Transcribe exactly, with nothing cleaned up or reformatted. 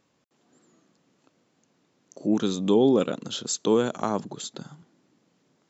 курс доллара на шестое августа